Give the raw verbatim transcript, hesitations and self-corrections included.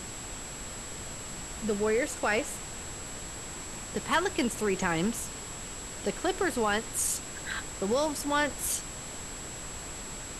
the Warriors twice, the Pelicans three times, the Clippers once, the Wolves once,